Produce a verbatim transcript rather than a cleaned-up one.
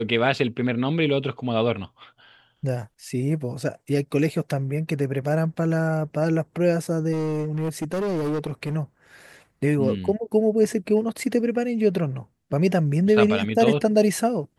Lo que va es el primer nombre y lo otro es como de adorno. Ya, sí, pues, o sea, y hay colegios también que te preparan para la, para las pruebas esas de universitarias y hay otros que no. Yo digo, Mm. ¿cómo, cómo puede ser que unos sí te preparen y otros no? Para mí también O sea, debería para mí estar todos, estandarizado.